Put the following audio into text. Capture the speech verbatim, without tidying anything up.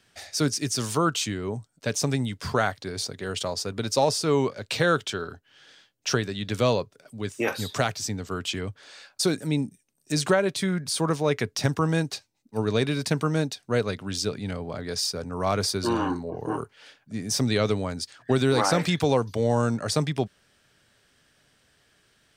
So it's it's a virtue. That's something you practice, like Aristotle said, but it's also a character trait that you develop with yes. you know, practicing the virtue. So, I mean, is gratitude sort of like a temperament or related to temperament, right? Like, resi- you know, I guess uh, neuroticism mm-hmm. or the, some of the other ones where they're like, right. some people are born, or some people